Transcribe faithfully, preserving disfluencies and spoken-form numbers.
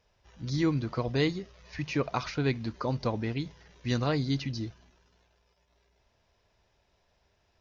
Guillaume de Corbeil, futur archevêque de Cantorbéry, viendra y étudier.